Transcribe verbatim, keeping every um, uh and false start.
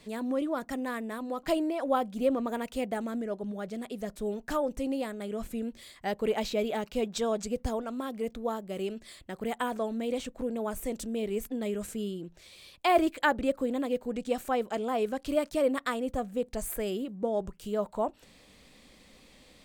ya mweri wa kanana mwaka-inĩ wa ngiri ĩmwe magana kenda ma mĩrongo mũgwanja na ithatũ kaunti-inĩ ya Nairobi uh, kuri aciari ake George Gitau na Margaret Wangari na kuria athomeire cukuru-inĩ wa Saint Mary's Nairobi. Eric ambirie kuina na gikundi kia Five Alive kiria kiari na aini ta Victor Say, Bob Kioko